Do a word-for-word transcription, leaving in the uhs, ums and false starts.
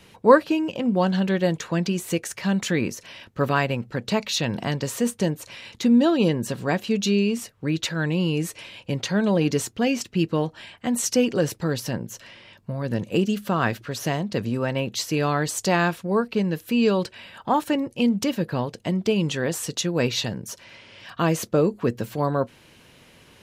Working in one hundred twenty-six countries, providing protection and assistance to millions of refugees, returnees, internally displaced people, and stateless persons. More than eighty-five percent of U N H C R staff work in the field, often in difficult and dangerous situations. I spoke with the former